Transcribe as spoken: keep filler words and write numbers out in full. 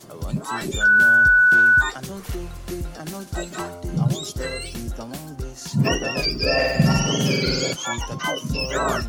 I want you to know. I know they, I know they, I won't stop it, I won't this. I won't get it, I won't get it, I won't get it.